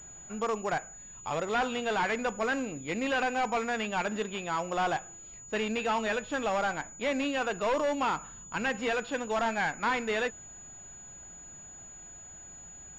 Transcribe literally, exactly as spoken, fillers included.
நண்பரும் கூட. அவர்களால் நீங்கள் அடைந்த பலன் எண்ணில் அடங்கா பலனை நீங்க அடைஞ்சிருக்கீங்க அவங்களால. சரி, இன்னைக்கு அவங்க எலெக்ஷன்ல வராங்க, ஏன் நீங்க அதை கௌரவமா அண்ணாச்சி எலெக்ஷனுக்கு வராங்க, நான் இந்த எலெக்ஷன்